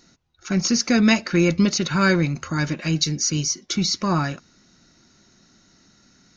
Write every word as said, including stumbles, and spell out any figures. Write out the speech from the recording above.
Francisco Macri admitted hiring private agencies to spy